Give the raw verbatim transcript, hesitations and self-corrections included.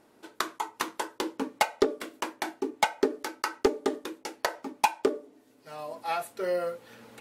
Now, after